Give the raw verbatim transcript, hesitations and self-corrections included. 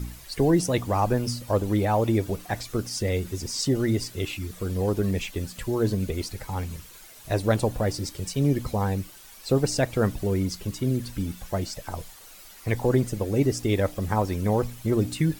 Stories like Robin's are the reality of what experts say is a serious issue for northern Michigan's tourism-based economy. As rental prices continue to climb, service sector employees continue to be priced out. And according to the latest data from Housing North, nearly two